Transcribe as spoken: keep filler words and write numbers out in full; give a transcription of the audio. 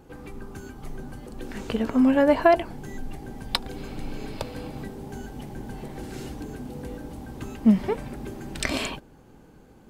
Aquí lo vamos a dejar. Uh-huh.